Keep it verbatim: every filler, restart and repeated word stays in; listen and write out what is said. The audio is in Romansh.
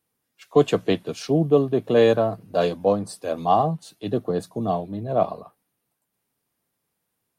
Sco cha Peter Schudel declera, daja bogns termals e da quels cun aua minerala.